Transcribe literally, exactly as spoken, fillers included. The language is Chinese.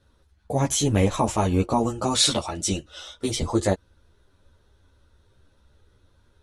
瓜基酶好发于高温高湿的环境，并且会在